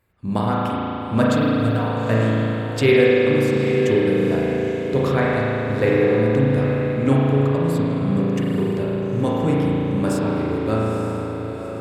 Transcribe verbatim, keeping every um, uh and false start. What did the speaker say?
ꯃꯍꯥꯛꯀꯤ ꯃꯆꯤꯟ ꯃꯅꯥꯎ ꯑꯅꯤ ꯆꯦꯔꯠ ꯑꯃꯁꯨꯡ ꯖꯣꯔꯗꯟꯗ ꯇꯣꯈꯥꯏꯅ ꯂꯩꯔꯕ ꯃꯇꯨꯡꯗ ꯅꯣꯡꯄꯣꯛ ꯑꯃꯁꯨꯡ ꯅꯣꯡꯆꯨꯞꯂꯣꯝꯗ ꯃꯈꯣꯏꯒꯤ ꯃꯁꯥꯒꯤ ꯑꯣꯏꯕ